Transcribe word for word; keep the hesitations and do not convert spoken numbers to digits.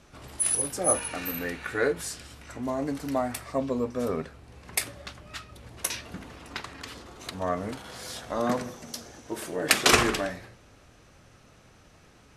What's up, M M A Cribs? Come on into my humble abode. Come on in. Um, before I show you my